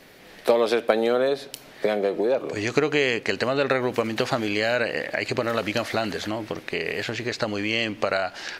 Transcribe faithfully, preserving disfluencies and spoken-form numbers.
todos los españoles tengan que cuidarlo. Pues yo creo que, que el tema del reagrupamiento familiar eh, hay que poner la pica en Flandes, ¿no? Porque eso sí que está muy bien para,